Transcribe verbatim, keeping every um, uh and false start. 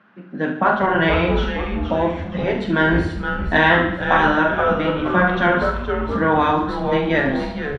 The patronage of hetmans and other benefactors throughout the years.